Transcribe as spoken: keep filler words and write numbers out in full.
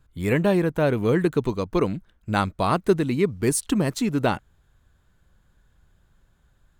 இரண்டாயிரத்து ஆறு வேல்டு கப்புக்கு அப்புறம் நான் பார்த்ததிலேயே பெஸ்ட் மேட்ச் இதுதான்.